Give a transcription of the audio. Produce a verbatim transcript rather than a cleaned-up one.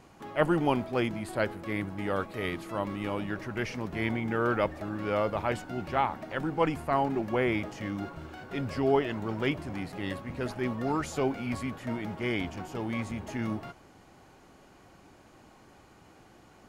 Everyone played these type of games in the arcades, from you know your traditional gaming nerd up through the, the high school jock. Everybody found a way to enjoy and relate to these games because they were so easy to engage and so easy to